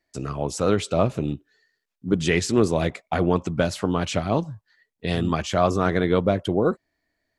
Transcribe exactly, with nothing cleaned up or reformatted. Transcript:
and all this other stuff. And, but Jason was like, I want the best for my child, and my child's not going to go back to work.